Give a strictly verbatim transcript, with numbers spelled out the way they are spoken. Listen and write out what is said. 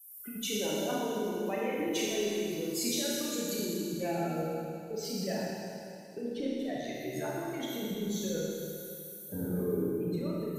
включена, да, можно понять, что человек делает. Сейчас тоже делает для себя. То есть чем чаще ты заходишь, тем больше э, идет.